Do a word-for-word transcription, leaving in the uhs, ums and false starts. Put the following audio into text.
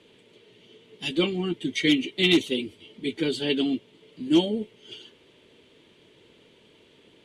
I don't want to change anything because I don't know